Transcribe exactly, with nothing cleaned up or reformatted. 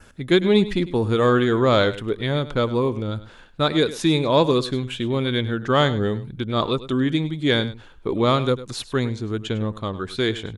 A good many people had already arrived, but Anna Pavlovna, not yet seeing all those whom she wanted in her drawing room, did not let the reading begin, but wound up the springs of a general conversation.